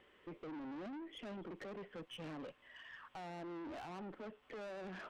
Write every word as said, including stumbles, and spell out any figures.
femeie și a implicării sociale. Um, am fost uh,